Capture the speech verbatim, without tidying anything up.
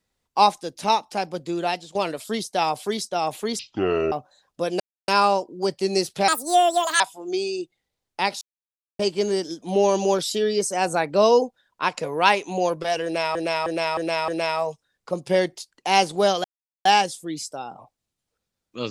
off the top type of dude. I just wanted to freestyle, freestyle, freestyle. But now within this past year, year and a half for me, actually taking it more and more serious as I go, I can write more better now, now, now, now, now, compared to, as well as freestyle.